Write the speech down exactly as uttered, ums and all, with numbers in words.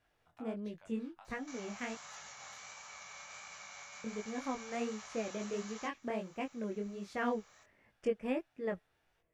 Ngày mười chín tháng mười hai định hôm nay sẽ đem đến với các bạn các nội dung như sau. Trước hết là